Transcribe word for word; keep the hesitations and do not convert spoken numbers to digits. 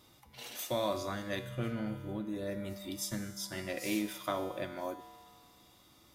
Vor seiner Krönung wurde er mit Wissen seiner Ehefrau ermordet.